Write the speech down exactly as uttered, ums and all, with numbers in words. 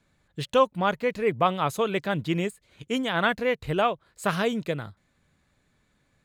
Stock market ᱨᱮ ᱵᱟᱝ ᱟᱸᱥᱚᱜ ᱞᱮᱠᱟᱱ ᱡᱤᱱᱤᱥ ᱤᱧ ᱟᱱᱟᱴ ᱨᱮ ᱴᱷᱮᱞᱟᱣ ᱥᱟᱦᱟᱭᱤᱧ ᱠᱟᱱᱟ ᱾